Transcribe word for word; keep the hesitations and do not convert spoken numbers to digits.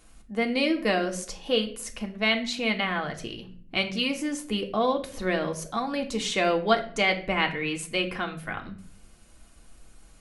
The new ghost hates conventionality and uses the old thrills only to show what dead batteries they come from.